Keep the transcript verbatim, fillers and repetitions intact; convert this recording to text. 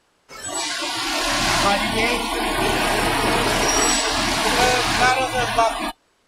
Marinhei. Cara,